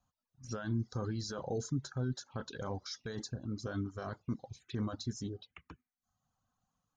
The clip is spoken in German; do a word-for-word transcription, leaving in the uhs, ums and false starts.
Seinen Pariser Aufenthalt hat er auch später in seinen Werken oft thematisiert.